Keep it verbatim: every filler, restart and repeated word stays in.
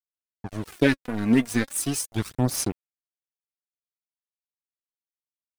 Vous faites un exercice de français.